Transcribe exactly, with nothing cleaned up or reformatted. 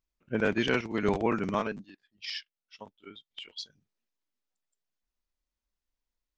Elle a déjà joué le rôle de Marlène Dietrich, chanteuse, sur scène.